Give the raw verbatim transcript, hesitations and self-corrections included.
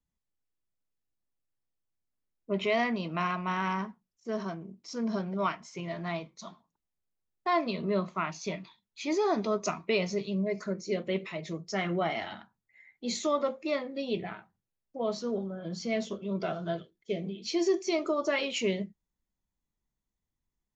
我觉得你妈妈是很是很暖心的那一种，但你有没有发现，其实很多长辈也是因为科技而被排除在外啊。你说的便利啦，或者是我们现在所用到的那种便利，其实建构在一群